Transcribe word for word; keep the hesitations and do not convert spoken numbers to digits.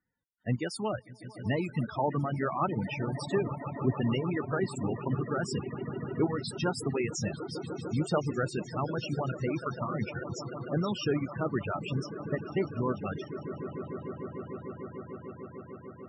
And guess what? Now you can call them on your auto insurance, too, with the Name Your Price rule from Progressive. It works just the way it sounds. You tell Progressive how much you want to pay for car insurance, and they'll show you coverage options that fit your budget.